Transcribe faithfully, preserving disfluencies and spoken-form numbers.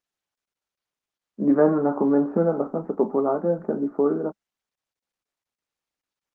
Divenne una convenzione abbastanza popolare anche al di fuori della